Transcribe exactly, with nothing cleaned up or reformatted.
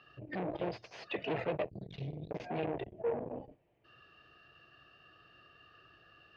I'm just strictly for that. It's named